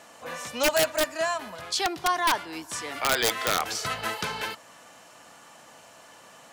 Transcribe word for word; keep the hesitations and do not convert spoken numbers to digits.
Новая программа. Чем порадуете? Али Капс.